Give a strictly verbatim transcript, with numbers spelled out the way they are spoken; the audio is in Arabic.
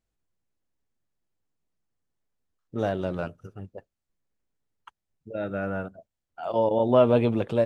لا لا لا انت فهمت. لا لا لا لا والله بجيب لك. لا